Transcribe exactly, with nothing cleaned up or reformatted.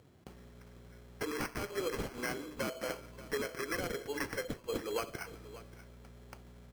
El estadio original data de la Primera República Checoslovaca.